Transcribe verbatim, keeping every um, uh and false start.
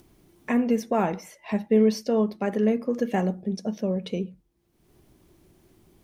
Andy's wives have been restored by the local development authority.